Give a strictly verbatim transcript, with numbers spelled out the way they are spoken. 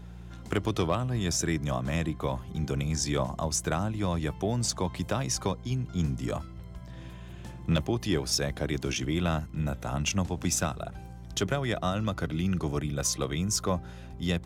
Prepotovala je Srednjo Ameriko, Indonezijo, Avstralijo, Japonsko, Kitajsko in Indijo. Na poti je vse, kar je doživela, natančno popisala. Čeprav je Alma Karlin govorila slovensko, je